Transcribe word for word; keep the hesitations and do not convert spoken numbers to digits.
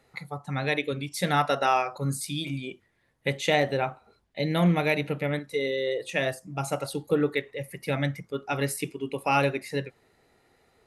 Che fatta magari condizionata da consigli, eccetera, e non magari propriamente cioè s basata su quello che effettivamente po avresti potuto fare o che ti sarebbe